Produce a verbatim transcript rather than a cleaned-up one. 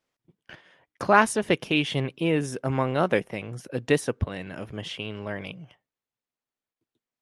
Classification is, among other things, a discipline of machine learning.